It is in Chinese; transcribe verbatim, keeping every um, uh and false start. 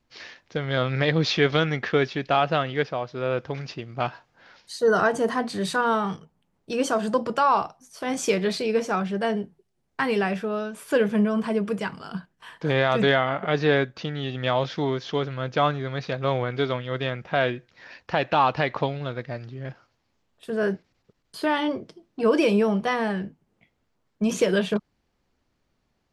这没有没有学分的课去搭上一个小时的通勤吧？是的，而且他只上一个小时都不到，虽然写着是一个小时，但按理来说四十分钟他就不讲了。对呀，对呀，而且听你描述说什么教你怎么写论文这种，有点太太大太空了的感觉。是的，虽然有点用，但你写的时候。